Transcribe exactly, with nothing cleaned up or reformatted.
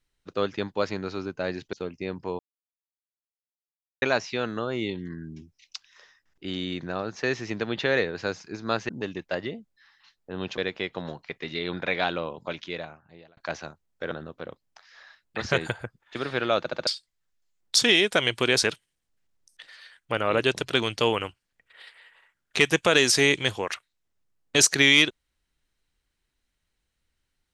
todo el tiempo haciendo esos detalles, pues todo el tiempo relación, ¿no? Y, mm, y no sé, se siente muy chévere, o sea, es, es más del detalle, es muy chévere que como que te llegue un regalo cualquiera ahí a la casa, pero no, no, pero no sé, yo prefiero la otra. Sí, también podría ser. Bueno, ahora yo te pregunto uno. ¿Qué te parece mejor? ¿Escribir